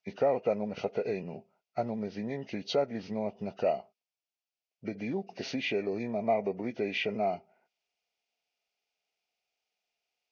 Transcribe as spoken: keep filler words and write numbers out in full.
היכה אותנו מחטאינו, אנו מבינים כיצד לבנות נקה. בדיוק כפי שאלוהים אמר בברית הישנה,